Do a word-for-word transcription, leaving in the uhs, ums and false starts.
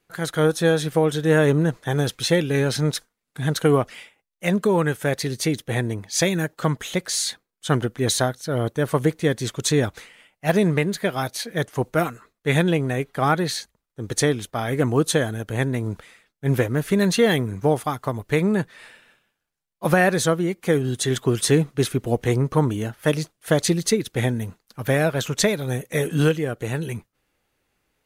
har skrevet til os i forhold til det her emne. Han er speciallæge, og sådan, han skriver, angående fertilitetsbehandling. Sagen er kompleks, som det bliver sagt, og derfor vigtigt at diskutere. Er det en menneskeret at få børn? Behandlingen er ikke gratis. Den betales bare ikke af modtagerne af behandlingen. Men hvad med finansieringen? Hvorfra kommer pengene? Og hvad er det så, vi ikke kan yde tilskud til, hvis vi bruger penge på mere fertilitetsbehandling? Og hvad er resultaterne af yderligere behandling?